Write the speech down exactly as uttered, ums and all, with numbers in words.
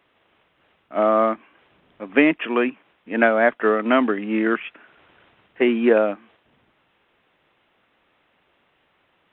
uh, eventually, you know, after a number of years, he uh,